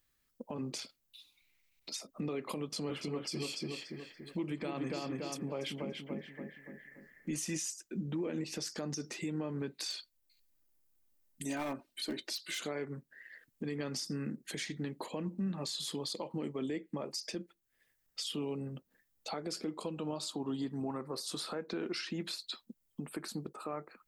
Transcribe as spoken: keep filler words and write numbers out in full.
Und das andere Konto zum Beispiel nutze ich so gut wie gar nicht, gar nicht zum Beispiel. Wie siehst du eigentlich das ganze Thema mit, ja, wie soll ich das beschreiben, mit den ganzen verschiedenen Konten? Hast du sowas auch mal überlegt, mal als Tipp, dass du ein Tagesgeldkonto machst, wo du jeden Monat was zur Seite schiebst, einen fixen Betrag?